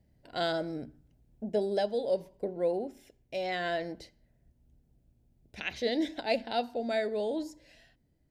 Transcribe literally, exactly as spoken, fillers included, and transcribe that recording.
um, the level of growth and passion I have for my roles,